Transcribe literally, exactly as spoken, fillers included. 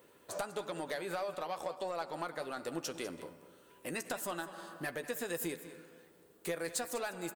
tanto como que habéis dado trabajo a toda la comarca durante mucho tiempo. En esta zona me apetece decir que rechazo la amnistía